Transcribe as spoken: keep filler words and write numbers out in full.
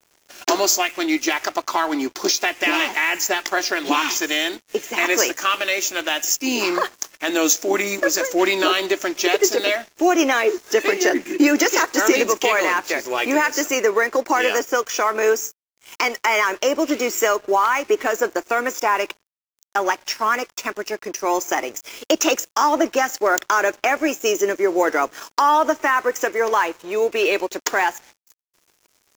Almost like when you jack up a car, when you push that down, yes. it adds that pressure and yes. locks it in. Exactly. And it's the combination of that steam and those forty, was it forty-nine different jets in there? forty-nine different jets. You just have to see the before and after. You have to see the wrinkle part yeah. of the silk charmeuse. And, and I'm able to do silk. Why? Because of the thermostatic electronic temperature control settings. It takes all the guesswork out of every season of your wardrobe. All the fabrics of your life, you will be able to press